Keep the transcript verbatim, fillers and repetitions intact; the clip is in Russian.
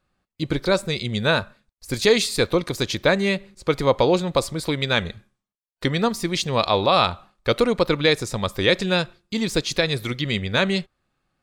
и прекрасные имена, встречающиеся только в сочетании с противоположными по смыслу именами. К именам Всевышнего Аллаха, которые употребляются самостоятельно или в сочетании с другими именами,